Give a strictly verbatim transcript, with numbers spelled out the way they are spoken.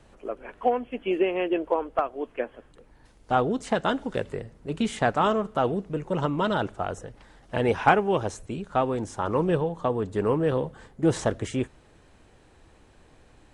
मतलब है, कौन सी चीजें हैं जिनको हम तागूत कह सकते हैं? तागूत शैतान को कहते हैं। देखिए, शैतान और तागूत बिल्कुल हम माना अल्फाज हैं। यानी हर वो हस्ती, खा वो इंसानों में हो, खा वो जिनों में हो, जो सरकशी